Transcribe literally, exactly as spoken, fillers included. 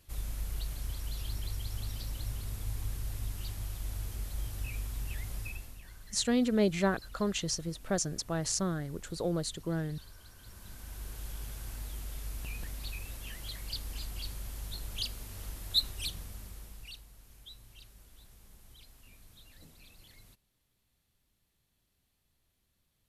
The stranger made Jacques conscious of his presence by a sigh, which was almost a groan.